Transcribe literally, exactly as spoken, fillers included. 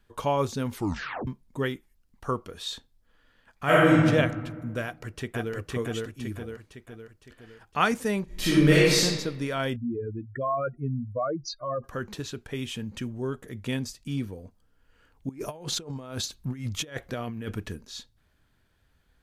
cause them for great purpose. I reject that particular, that particular, particular, particular, particular. I think to make sense of the idea that God invites our participation to work against evil, we also must reject omnipotence.